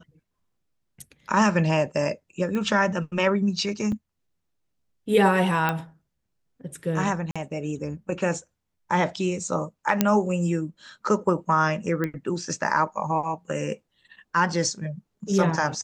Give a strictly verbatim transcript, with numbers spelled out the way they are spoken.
I haven't had that. Have you tried the Marry Me chicken? Yeah, I have. It's I good. haven't had that either because I have kids. So I know when you cook with wine, it reduces the alcohol, but I just mm, Yeah. sometimes